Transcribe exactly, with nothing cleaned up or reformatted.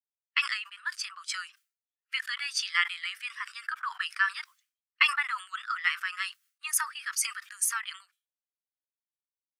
Anh ấy biến mất trên bầu trời. Việc tới đây chỉ là để lấy viên hạt nhân cấp độ bảy cao nhất. Anh ban đầu muốn ở lại vài ngày, nhưng sau khi gặp sinh vật từ sao địa ngục,